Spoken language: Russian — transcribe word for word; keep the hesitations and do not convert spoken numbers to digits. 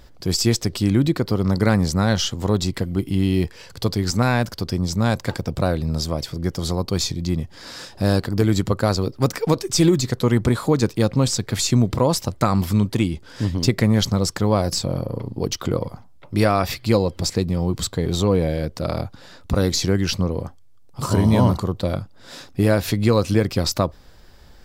То есть есть такие люди, которые на грани, знаешь, вроде как бы и кто-то их знает, кто-то и не знает, как это правильно назвать, вот где-то в золотой середине. Э, когда люди показывают... Вот, вот те люди, которые приходят и относятся ко всему просто, там внутри, угу. те, конечно, раскрываются очень клево. Я офигел от последнего выпуска «Зоя», это проект Сереги Шнурова. Охрененно ага. крутая. Я офигел от Лерки Остап.